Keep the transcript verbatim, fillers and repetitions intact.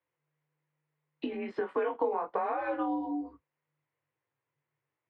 Y se fueron como a paro.